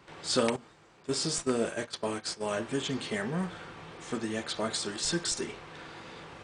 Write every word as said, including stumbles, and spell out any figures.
So this is the Xbox Live Vision camera for the Xbox three sixty.